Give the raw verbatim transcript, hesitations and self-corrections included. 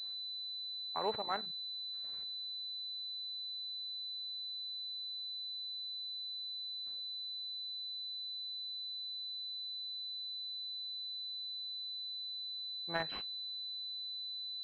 معروفه معانا. ماشي